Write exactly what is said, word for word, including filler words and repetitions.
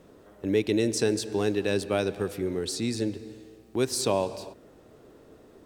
and make an incense blended as by the perfumer, seasoned with salt